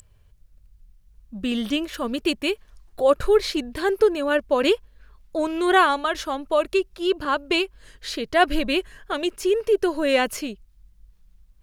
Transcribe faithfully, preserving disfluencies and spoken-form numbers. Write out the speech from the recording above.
Building সমিতিতে কঠোর সিদ্ধান্ত নেওয়ার পরে অন্যরা আমার সম্পর্কে কী ভাববে সেটা ভেবে আমি চিন্তিত হয়ে আছি।